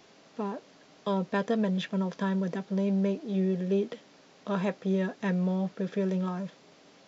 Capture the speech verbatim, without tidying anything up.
but a better management of time will definitely make you lead a happier and more fulfilling life